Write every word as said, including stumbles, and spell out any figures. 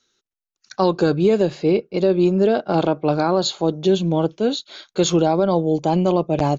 El que havia de fer era vindre a arreplegar les fotges mortes que suraven al voltant de la parada.